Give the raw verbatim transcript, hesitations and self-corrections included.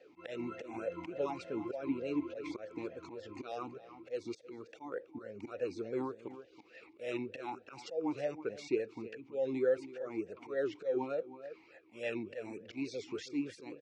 and uh, people ask me, why do you name a place like that? Because God has a spare part where God has a miracle. And uh, I saw what happens, Sid, when people on the earth pray. The prayers go up, and uh, Jesus receives that